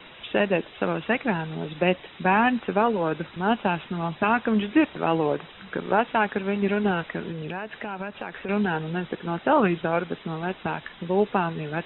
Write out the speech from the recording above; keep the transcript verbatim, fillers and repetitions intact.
sēdēt savos ekrānos, bet bērns valodu mācās no tā, ka viņš dzird valodu, ka vecāki ar viņu runā, ka viņi redz, kā vecāks runā, nu nevis no televizora, bet no vecāka lūpām, ja